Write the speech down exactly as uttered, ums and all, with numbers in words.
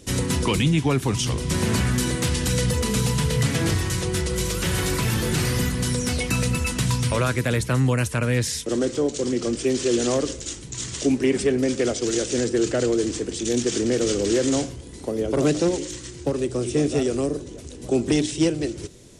Con Íñigo Alfonso. Hola, ¿qué tal están? Buenas tardes. Prometo, por mi conciencia y honor, cumplir fielmente las obligaciones del cargo de vicepresidente primero del Gobierno con lealtad. Prometo, por mi conciencia y honor, cumplir fielmente